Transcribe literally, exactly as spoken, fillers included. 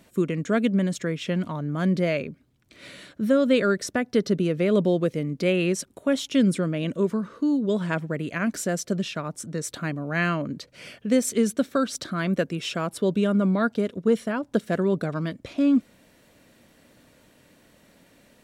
Food and Drug Administration on Monday. Though they are expected to be available within days, questions remain over who will have ready access to the shots this time around. This is the first time that these shots will be on the market without the federal government paying